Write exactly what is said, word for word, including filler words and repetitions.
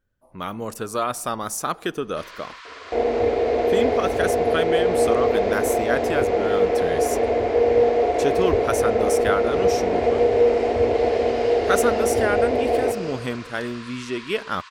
من مرتضی هستم از سبک تو دات کام. تو این پادکست می‌خوایم بریم سراغ نصیحتی از برایان تریسی. چطور پس‌انداز کردن رو شروع کنیم؟ پس‌انداز کردن یکی از مهمترین ویژگی